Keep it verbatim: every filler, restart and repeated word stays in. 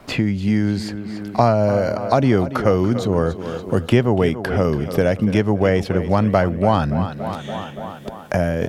to use uh, audio codes or or giveaway codes that I can give away sort of one by one uh,